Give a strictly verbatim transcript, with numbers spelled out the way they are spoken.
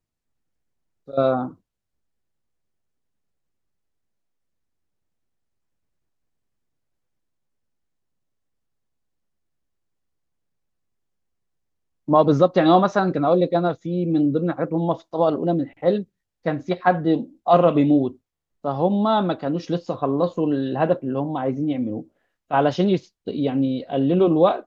ف... ما بالظبط، يعني هو مثلا كان اقول لك انا في من ضمن الحاجات اللي هم في الطبقه الاولى من الحلم كان في حد قرب يموت، فهم ما كانوش لسه خلصوا الهدف اللي هم عايزين يعملوه، فعلشان يست... يعني يقللوا الوقت